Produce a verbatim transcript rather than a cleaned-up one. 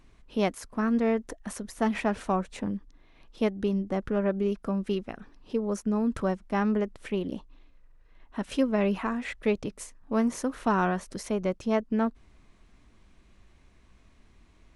He had squandered a substantial fortune. He had been deplorably convivial. He was known to have gambled freely. A few very harsh critics went so far as to say that he had not